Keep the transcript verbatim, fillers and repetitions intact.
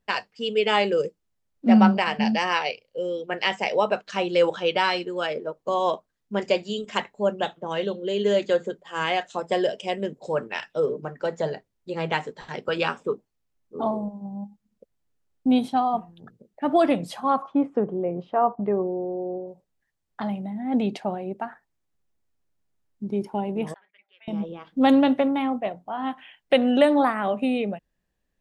ด่านพี่ไม่ได้เลย อืแต่บางด่านอ่ะมได้เออมันอาศัยว่าแบบใครเร็วใครได้ด้วย แล้วก็มันจะยิ่งคัดคนแบบน้อยลงเรื่อยๆจนสุดท้ายอ่ะเขาจะเหลือแค่หนึ่งคนอ่ะเออมันก็จะยังไงด่านสุดท้ายก็ยากสุดเออ๋ออนี่ชอบ ถ้าพูดถึงชอบที่สุดเลยชอบดูอะไรนะดีทรอยต์ปะดีทรอยต์บีคัมมันเป็นเกมเป็นอะไรอ่ะมันมันเป็นแนวแบบว่าเป็นเรื่องราวที่เหมือน